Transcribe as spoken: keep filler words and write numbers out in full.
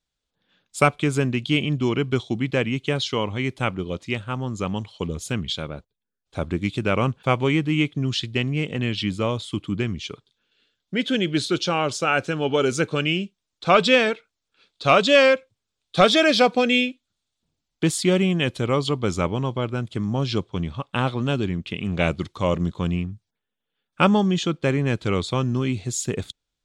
سبک زندگی این دوره به خوبی در یکی از شعارهای تبلیغاتی همان زمان خلاصه می شود. تبلیغی که در آن فواید یک نوشیدنی انرژیزا ستوده می شد. میتونی بیست و چهار ساعته مبارزه کنی؟ تاجر؟ تاجر؟ تاجر ژاپنی؟ بسیاری این اعتراض را به زبان آوردند که ما ژاپنی ها عقل نداریم که اینقدر کار میکنیم. اما میشد در این اعتراض ها نوعی حس